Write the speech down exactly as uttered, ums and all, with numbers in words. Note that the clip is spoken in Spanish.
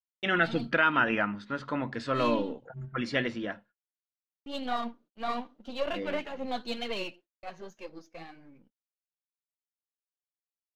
Tiene una subtrama, digamos, no es como que Sí, solo policiales y ya. sí, no, no. Que yo recuerde Ok. casi no tiene de casos que buscan